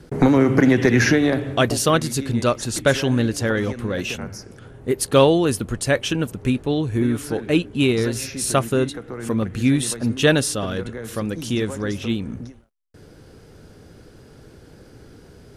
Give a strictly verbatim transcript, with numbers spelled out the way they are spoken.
I decided to conduct a special military operation. Its goal is the protection of the people who, for eight years, suffered from abuse and genocide from the Kiev regime.